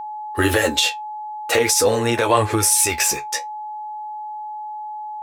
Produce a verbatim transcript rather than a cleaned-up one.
Revenge takes only the one who seeks it.